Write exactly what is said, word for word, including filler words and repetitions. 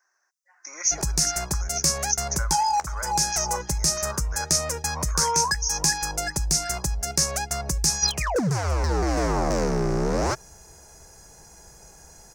The issue with this conclusion is determining the correctness of the inter-level operations.